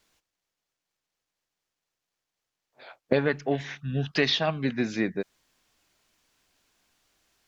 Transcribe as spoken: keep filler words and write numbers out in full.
Evet, of, muhteşem bir diziydi.